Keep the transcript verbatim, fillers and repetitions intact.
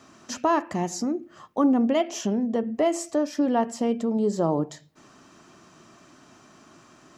Sparkassen und dem Blättchen de beste Schülerzeitung gesaut.